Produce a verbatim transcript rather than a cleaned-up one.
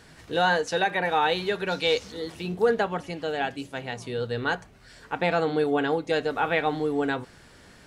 Lo ha, se lo ha cargado ahí. Yo creo que el cincuenta por ciento de la teamfight ha sido de Matt. Ha pegado muy buena ulti, ha pegado muy buena